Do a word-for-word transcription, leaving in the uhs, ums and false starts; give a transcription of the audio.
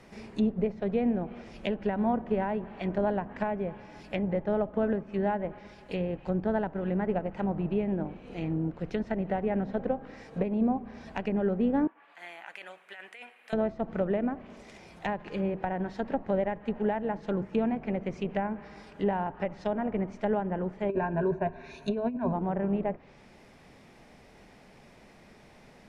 y desoyendo el clamor que hay en todas las calles, en, de todos los pueblos y ciudades, eh, con toda la problemática que estamos viviendo en cuestión sanitaria, nosotros venimos a que nos lo digan, eh, a que nos planteen todos esos problemas, a, eh, para nosotros poder articular las soluciones que necesitan las personas, que necesitan los andaluces y las andaluzas. Y hoy nos vamos a reunir aquí.